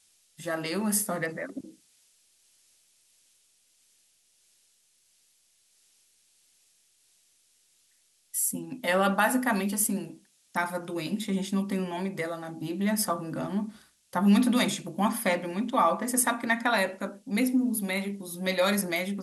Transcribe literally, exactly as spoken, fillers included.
Já leu a história dela? Sim, ela basicamente assim estava doente. A gente não tem o nome dela na Bíblia, salvo engano. Estava muito doente, tipo com uma febre muito alta. E você sabe que naquela época, mesmo os médicos, os melhores médicos